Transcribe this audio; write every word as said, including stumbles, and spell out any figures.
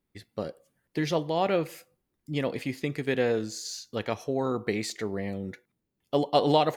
but there's a lot of, you know, if you think of it as like a horror based around a, a lot of